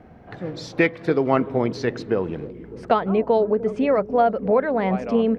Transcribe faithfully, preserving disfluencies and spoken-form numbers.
Stick to the one point six billion dollars. Scott Nickel with the Sierra Club Borderlands team